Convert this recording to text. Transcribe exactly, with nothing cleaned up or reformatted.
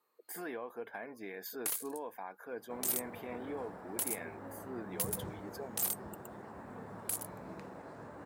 自由和团结是斯洛伐克中间偏右古典自由主义政党。